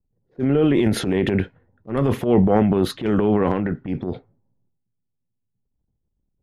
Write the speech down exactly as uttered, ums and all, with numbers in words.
Similarly insulated, another four bombers killed over a hundred people.